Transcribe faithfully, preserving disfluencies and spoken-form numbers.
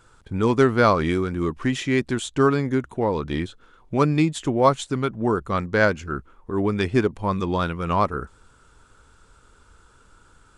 To know their value and to appreciate their sterling good qualities, one needs to watch them at work on badger or when they hit upon the line of an otter.